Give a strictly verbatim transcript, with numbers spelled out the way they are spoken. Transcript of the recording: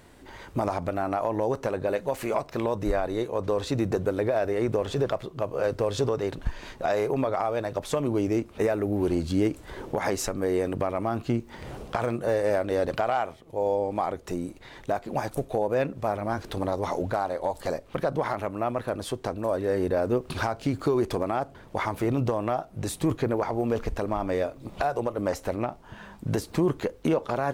madax banaana oo loogu talagalay qof iyo codka loo diyaariyay oo doorashadii dadba laga aaday doorashadii doorashadood ay u magacaabeen ay qabsoomi weyday ayaa lagu wareejiyay waxay sameeyeen baarlamaankii qaran yani qaraar oo ma aragtay laakiin waxay ku koobeen baarlamaanka tobnaad wax u gaaray oo kale marka waxaan rabnaa markaan isu tagno ayaa yiraahdo haakii koob iyo tobnaad waxaan fiirin doonaa dastuurkana waxa uu meel ka tilmaamaya aad uma dhameystirna dastuurka iyo qaraar